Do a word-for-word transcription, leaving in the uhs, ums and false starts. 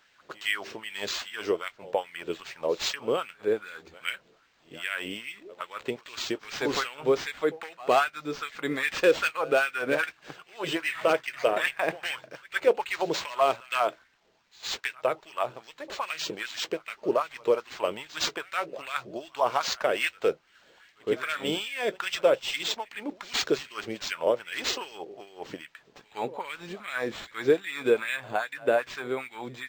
que o Fluminense ia jogar com o Palmeiras no final de semana. Verdade. Né? E aí, agora tem que torcer por você foi, você foi poupado do sofrimento dessa rodada, né? Hoje ele tá que tá. Bom, daqui a pouquinho vamos falar da espetacular, vou ter que falar isso mesmo, espetacular vitória do Flamengo, espetacular gol do Arrascaeta, que pra mim é candidatíssimo ao prêmio Puskás de dois mil e dezenove, não é isso, ô, ô, Felipe? Concordo demais, coisa linda, né? Raridade você ver um gol de